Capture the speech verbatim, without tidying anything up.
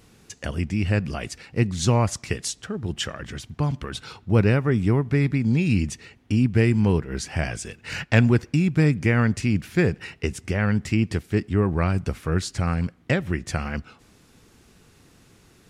L E D headlights, exhaust kits, turbochargers, bumpers, whatever your baby needs, eBay Motors has it. And with eBay Guaranteed Fit, it's guaranteed to fit your ride the first time, every time,